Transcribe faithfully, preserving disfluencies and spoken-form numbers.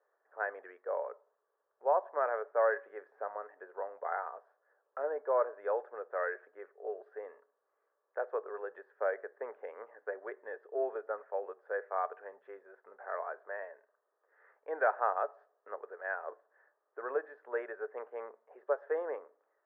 claiming to be God. Whilst we might have authority to forgive someone who does wrong by us, only God has the ultimate authority to forgive all sin. That's what the religious folk are thinking as they witness all that's unfolded so far between Jesus and the paralysed man. In their hearts, not with their mouths, the religious leaders are thinking, he's blaspheming.